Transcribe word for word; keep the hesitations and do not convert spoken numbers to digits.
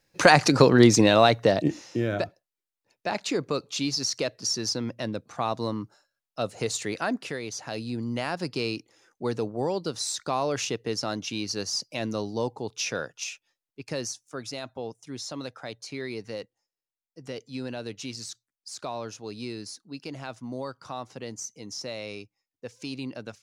Practical reasoning. I like that. Yeah. Ba- back to your book, Jesus Skepticism and the Problem of History. I'm curious how you navigate where the world of scholarship is on Jesus and the local church. Because, for example, through some of the criteria that that you and other Jesus scholars will use, we can have more confidence in, say, the feeding of the